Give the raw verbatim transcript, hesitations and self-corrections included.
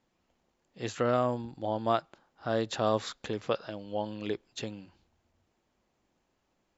Isadhora Mohamed Hugh Charles Clifford and Wong Lip Chin